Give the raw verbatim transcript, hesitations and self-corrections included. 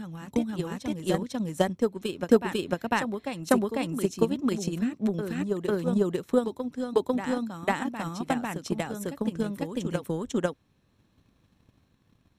hàng hóa thiết yếu cho người dân. Cho người dân. Thưa quý vị và thưa quý vị và các bạn, trong bối cảnh trong bối cảnh dịch Covid mười chín bùng phát ở nhiều địa phương, Bộ Công Thương Bộ Công Thương đã có văn bản chỉ đạo Sở Công Thương các tỉnh thành phố chủ động